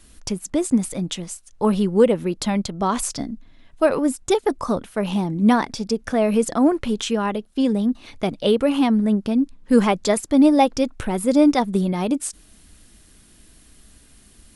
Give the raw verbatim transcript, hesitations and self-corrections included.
his business interests, or he would have returned to Boston, for it was difficult for him not to declare his own patriotic feeling that Abraham Lincoln, who had just been elected President of the United States,